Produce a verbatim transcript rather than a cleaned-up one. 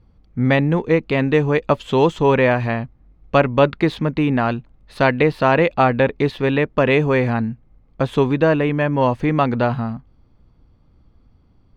ਮੈਨੂੰ ਇਹ ਕਹਿੰਦੇ ਹੋਏ ਅਫ਼ਸੋਸ ਹੋ ਰਿਹਾ ਹੈ, ਪਰ ਬਦਕਿਸਮਤੀ ਨਾਲ, ਸਾਡੇ ਸਾਰੇ ਆਰਡਰ ਇਸ ਵੇਲੇ ਭਰੇ ਹੋਏ ਹਨ। ਅਸੁਵਿਧਾ ਲਈ ਮੈਂ ਮੁਆਫ਼ੀ ਮੰਗਦਾ ਹਾਂ।